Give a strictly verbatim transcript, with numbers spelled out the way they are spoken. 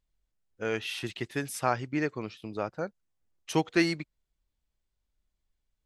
Ee, şirketin sahibiyle konuştum zaten. Çok da iyi bir